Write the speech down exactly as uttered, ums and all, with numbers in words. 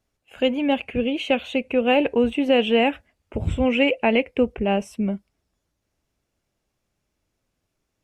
Freddie Mercury cherchait querelle aux usagères pour songer à l'ectoplasme.